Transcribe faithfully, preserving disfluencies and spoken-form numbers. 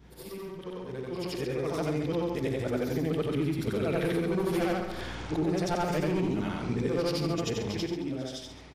del Parlamento tiene establecimiento político de la República con una etapa femenina de dos noches consecutivas